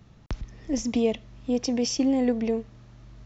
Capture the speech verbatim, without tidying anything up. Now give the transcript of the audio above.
сбер я тебя сильно люблю